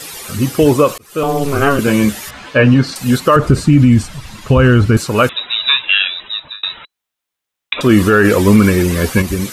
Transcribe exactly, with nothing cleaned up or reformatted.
And he pulls up the film and everything, and, and you you start to see these players they select. Actually, very illuminating, I think, and